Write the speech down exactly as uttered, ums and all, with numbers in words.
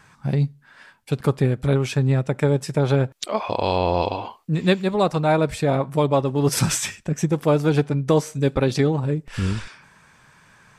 Hej? Všetko tie prerušenia a také veci, takže oh. ne, nebola to najlepšia voľba do budúcnosti. Tak si to povedzme, že ten DOS neprežil, hej. Hmm.